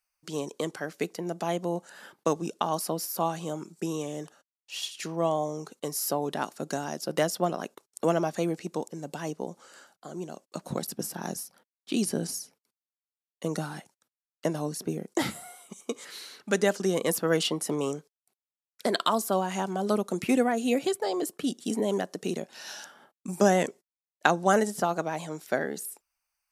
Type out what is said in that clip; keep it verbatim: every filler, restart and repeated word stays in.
being imperfect in the Bible, but we also saw him being strong and sold out for God. So that's one of like one of my favorite people in the Bible. Um, you know, of course, besides Jesus and God and the Holy Spirit, but definitely an inspiration to me. And also, I have my little computer right here. His name is Pete. He's named after Peter. But I wanted to talk about him first